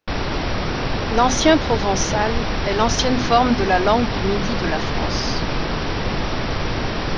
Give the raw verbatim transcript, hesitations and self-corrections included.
L'ancien provençal est l'ancienne forme de la langue du midi de la France.